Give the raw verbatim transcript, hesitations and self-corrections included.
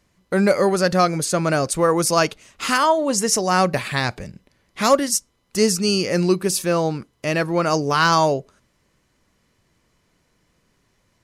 Or, no, or was I talking with someone else? Where it was like, how was this allowed to happen? How does Disney and Lucasfilm and everyone allow